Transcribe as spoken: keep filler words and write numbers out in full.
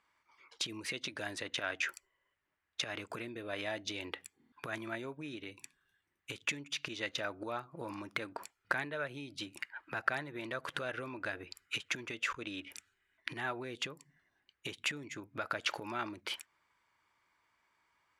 Kimutsya ekiganza kyakyo kyarekura embeba yagyenda. Bwanyuma y'obwire ekicuncu kikaija kyagwa omu mutego kandi abahiigi bakaba nibenda kutwarira omugabe ekicuncu ekihuriire. Nahabwekyo ekicuncu bakakikoma aha muti.